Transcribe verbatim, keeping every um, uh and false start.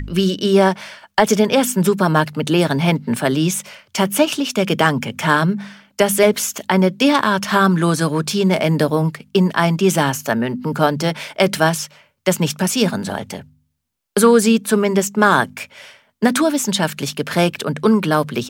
wie ihr, als ihr den ersten Supermarkt mit leeren Händen verließ, tatsächlich der Gedanke kam, dass selbst eine derart harmlose Routineänderung in ein Desaster münden konnte, etwas, das nicht passieren sollte. So sieht zumindest Mark, naturwissenschaftlich geprägt und unglaublich